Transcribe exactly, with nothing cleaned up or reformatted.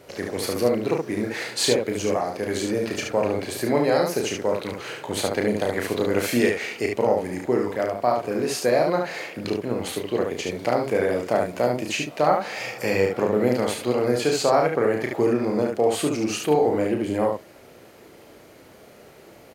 In questa zona idropine si è peggiorata, i residenti ci portano testimonianze, ci portano costantemente anche fotografie e prove di quello che è la parte dell'esterna. L'idropine è una struttura che c'è in tante realtà, in tante città, è probabilmente una struttura necessaria, probabilmente quello non è il posto giusto, o meglio bisognava